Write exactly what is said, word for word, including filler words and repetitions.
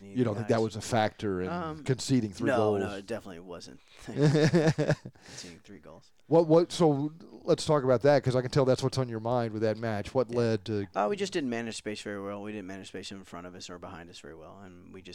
You don't guys. think that was a factor in um, conceding three no, goals? No, no, it definitely wasn't. Conceding three goals. What? What? So let's talk about that because I can tell that's what's on your mind with that match. What yeah. led to? Uh, we just didn't manage space very well. We didn't manage space in front of us or behind us very well, and we just.